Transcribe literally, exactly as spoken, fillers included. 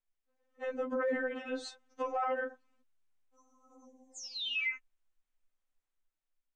And the brighter it is, the louder.